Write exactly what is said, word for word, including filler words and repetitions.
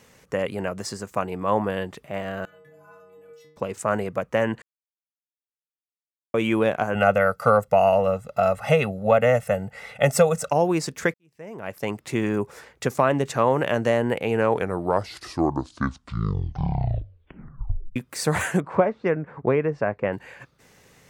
that, you know, this is a funny moment and play funny. But then you another curveball of, of, hey, what if? And and so it's always a tricky thing, I think, to to find the tone, and then, you know, in a rushed sort of fifteen, you sort of question, wait a second,